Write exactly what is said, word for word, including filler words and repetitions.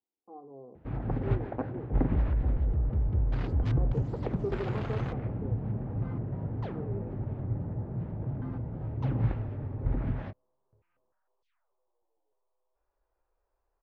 あの、うんうん、あと、それからまたあったんですけど、え